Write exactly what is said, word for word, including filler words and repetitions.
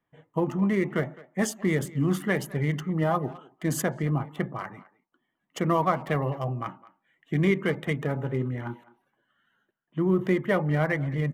ဗုဒ္ဓဟူးနေ့အတွက် เอส พี เอส Newsflash သတင်းထူးများကိုတင်ဆက်ပေးမှာဖြစ်ပါတယ်။ကျွန်တော်က Terrell အောင်ပါ။ယနေ့အတွက်ထိပ်တန်းသတင်းများလူအသေးပြောက်များတဲ့ငလျင်